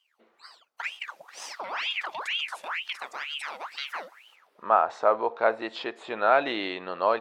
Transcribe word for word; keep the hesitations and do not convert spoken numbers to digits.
Ma salvo casi eccezionali non ho il